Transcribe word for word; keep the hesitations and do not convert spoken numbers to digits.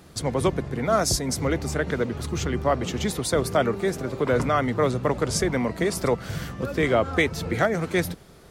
Smo pa zopet pri nas in smo letos rekli, da bi poskušali povabiti čisto vse ostale orkestre, tako da je z nami pravzaprav kar sedem orkestrov, od tega pet pihalnih orkestrov.